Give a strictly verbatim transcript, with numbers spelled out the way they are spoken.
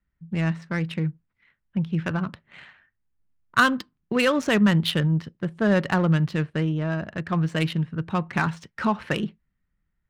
Yes, very true. Thank you for that. And we also mentioned the third element of the uh, uh, conversation for the podcast, coffee.